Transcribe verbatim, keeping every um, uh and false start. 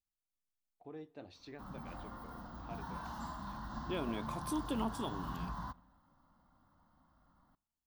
これ行ったのしちがつだからちょっと春ぐらい。だよね、カツオって夏だもんね。